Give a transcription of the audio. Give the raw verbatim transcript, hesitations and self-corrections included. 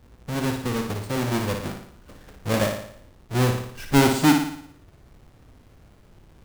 On resterait comme ça immédiatement. Voilà. Donc, je peux aussi